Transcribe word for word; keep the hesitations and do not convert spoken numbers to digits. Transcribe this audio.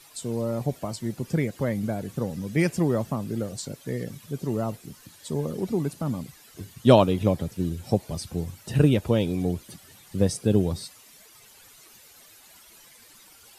så eh, hoppas vi på tre poäng därifrån. Och det tror jag fan vi löser. Det, det tror jag alltid. Så otroligt spännande. Ja, det är klart att vi hoppas på tre poäng mot Västerås.